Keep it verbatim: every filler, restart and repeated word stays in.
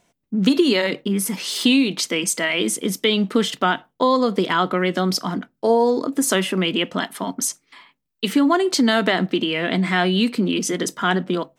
Video is huge these days. It's being pushed by all of the algorithms on all of the social media platforms. If you're wanting to know about video and how you can use it as part of your